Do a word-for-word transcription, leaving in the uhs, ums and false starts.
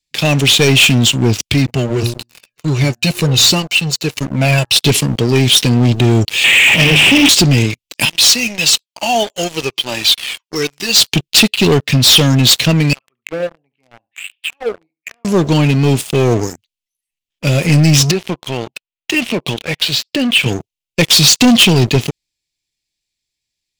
conversations with people with who have different assumptions, different maps, different beliefs than we do. And it seems to me, I'm seeing this all over the place, where this particular concern is coming up again and again. How are we ever going to move forward uh, in these difficult, difficult, existential, existentially difficult